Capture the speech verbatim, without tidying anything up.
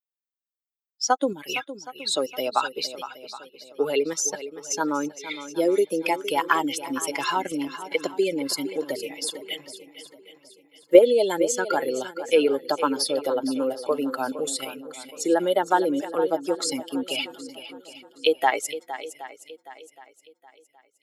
Satu Maria, soittaja vahvisti. Puhelimessa sanoin ja yritin kätkeä äänestäni sekä harmin että pieneysen uteliaisuuden. Veljelläni Sakarilla ei ollut tapana soitella minulle kovinkaan usein, sillä meidän välimme olivat jokseenkin kehdot. Etäiset.